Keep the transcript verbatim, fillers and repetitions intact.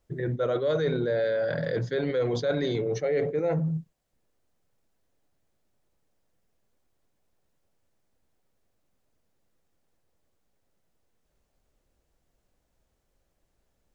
للدرجات ال- الفيلم مسلي ومشيق كده.